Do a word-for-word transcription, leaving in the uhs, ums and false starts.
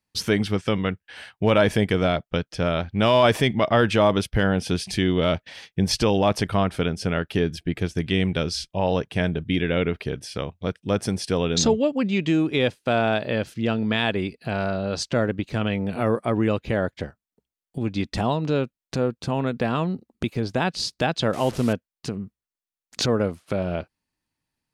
things with them and what I think of that. But uh, no, I think my, our job as parents is to uh, instill lots of confidence in our kids, because the game does all it can to beat it out of kids. So let, let's instill it in so them. So what would you do if uh, if young Maddie uh, started becoming a, a real character? Would you tell him to, to tone it down? Because that's that's our ultimate um, sort of uh,